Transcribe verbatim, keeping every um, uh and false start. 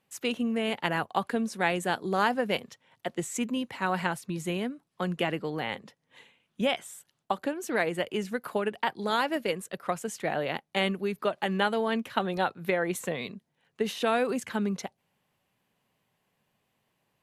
speaking there at our Occam's Razor live event at the Sydney Powerhouse Museum on Gadigal land. Yes, Occam's Razor is recorded at live events across Australia, and we've got another one coming up very soon. The show is coming to